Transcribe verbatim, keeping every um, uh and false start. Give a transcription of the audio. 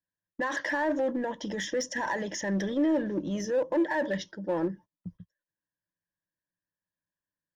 Nach Karl wurden noch die Geschwister Alexandrine, Luise und Albrecht geboren.